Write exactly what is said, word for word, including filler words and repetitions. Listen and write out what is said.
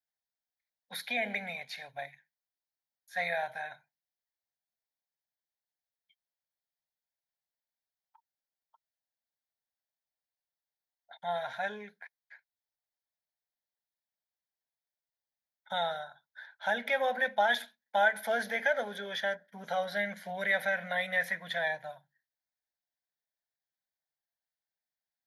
उसकी एंडिंग नहीं अच्छी हो पाई। सही बात है। हाँ हल्क। हाँ हल्क के वो आपने पास्ट पार्ट फर्स्ट देखा था, वो जो शायद टू थाउज़ेंड फ़ोर या फिर नाइन ऐसे कुछ आया था।